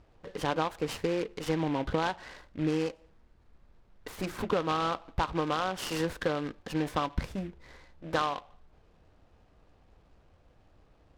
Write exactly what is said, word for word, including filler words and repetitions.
j'adore ce que je fais, j'aime mon emploi, mais c'est fou comment, par moment, je suis juste comme, je me sens pris dans